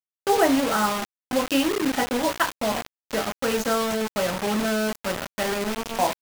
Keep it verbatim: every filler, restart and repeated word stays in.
So when you are working, you have to work hard for your appraisal, for your bonus, for your salary, or